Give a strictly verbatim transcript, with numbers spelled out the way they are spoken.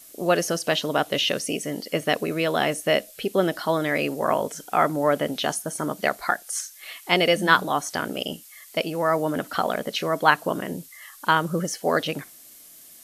what is so special about this show season is that we realize that people in the culinary world are more than just the sum of their parts. And it is not lost on me that you are a woman of color, that you are a Black woman um, who is forging